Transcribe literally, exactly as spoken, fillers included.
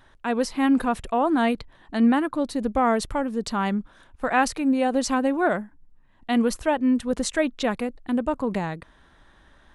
I was handcuffed all night and manacled to the bars part of the time for asking the others how they were, and was threatened with a straitjacket and a buckle gag.